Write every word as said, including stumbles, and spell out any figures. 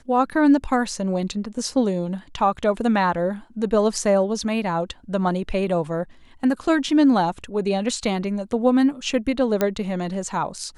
Walker and the parson went into the saloon, talked over the matter, the bill of sale was made out, the money paid over, and the clergyman left with the understanding that the woman should be delivered to him at his house.